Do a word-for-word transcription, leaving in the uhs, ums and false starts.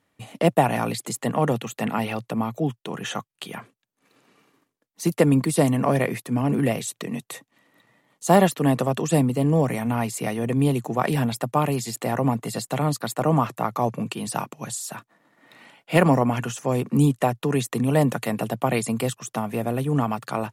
epärealististen odotusten aiheuttamaa kulttuurishokkia. Sittemmin kyseinen oireyhtymä on yleistynyt. Sairastuneet ovat useimmiten nuoria naisia, joiden mielikuva ihanasta Pariisista ja romanttisesta Ranskasta romahtaa kaupunkiin saapuessa. Hermoromahdus voi niittää turistin jo lentokentältä Pariisin keskustaan vievällä junamatkalla